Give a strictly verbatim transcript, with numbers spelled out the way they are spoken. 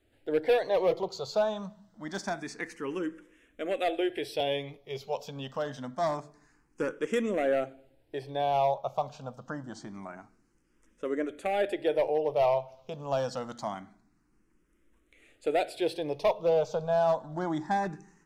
The recurrent network looks the same. We just have this extra loop. And what that loop is saying is what's in the equation above, that the hidden layer is now a function of the previous hidden layer. So we're going to tie together all of our hidden layers over time. So that's just in the top there. So now where we had